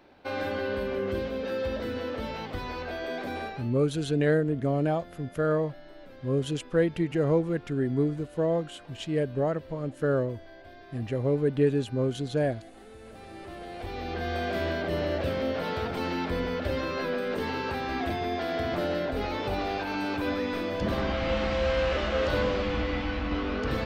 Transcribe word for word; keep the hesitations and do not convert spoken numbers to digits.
When Moses and Aaron had gone out from Pharaoh, Moses prayed to Jehovah to remove the frogs which he had brought upon Pharaoh, and Jehovah did as Moses asked.